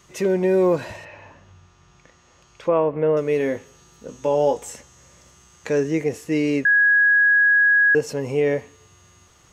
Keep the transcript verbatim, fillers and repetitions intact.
Two new twelve millimeter bolts, because you can see this one here